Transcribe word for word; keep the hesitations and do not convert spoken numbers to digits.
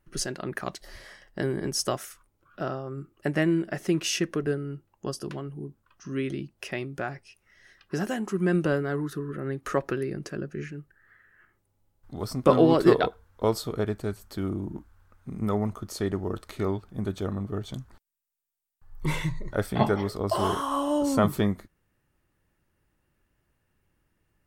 percent uncut and, and stuff. Um, and then I think Shippuden was the one who really came back. Because I don't remember Naruto running properly on television. Wasn't but Naruto all, also edited to no one could say the word kill in the German version? I think oh. that was also oh. something...